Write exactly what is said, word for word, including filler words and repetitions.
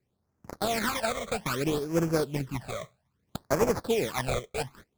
I mean, how, how do you think that? What, do you, what does that make you feel? I think it's cool. I mean, it's,